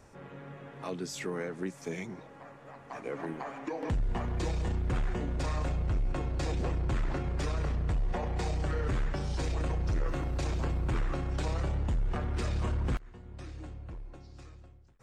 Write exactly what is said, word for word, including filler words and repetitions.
I'll destroy everything and everyone.